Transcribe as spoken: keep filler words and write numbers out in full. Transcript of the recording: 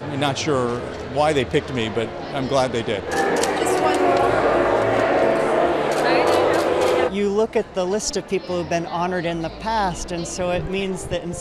I'm not sure why they picked me, but I'm glad they did. Just one more. You look at the list of people who've been honored in the past, and so it means that in